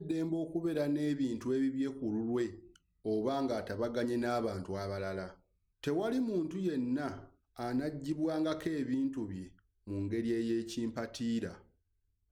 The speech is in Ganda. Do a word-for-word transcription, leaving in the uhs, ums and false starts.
Demba okubeera n'ebintu ebibye ku lulwe oba ng'atabaganye n'abantu abalala. Tewali muntu yenna anaggyibwangako ebintu bye mu ngeri ey'ekimpatiira.